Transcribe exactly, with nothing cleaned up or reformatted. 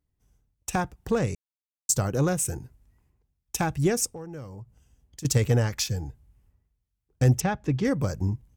Tap Play, start a lesson. Tap Yes or No to take an action. And tap the gear button